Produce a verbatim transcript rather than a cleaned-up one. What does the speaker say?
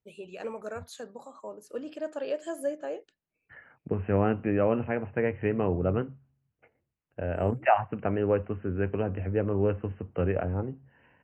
هي دي أنا ما جرّبتش أطبخها خالص، قُل لي كده طريقتها إزاي طيب؟ بُصّي، هو أنتِ أول حاجة محتاجة كريمة ولبن، آآ أو أنتِ إمم. على حسب بتعملي white sauce إزاي، كل واحد بيحب يعمل white sauce بطريقة يعني.